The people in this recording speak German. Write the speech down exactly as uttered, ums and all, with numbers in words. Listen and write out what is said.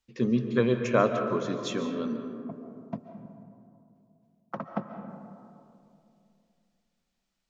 Mittlere Chartpositionen.